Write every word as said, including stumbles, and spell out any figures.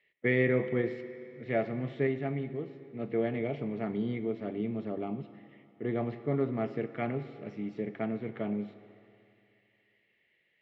Pero pues, o sea, somos seis amigos, no te voy a negar, somos amigos, salimos, hablamos, pero digamos que con los más cercanos, así cercanos, cercanos,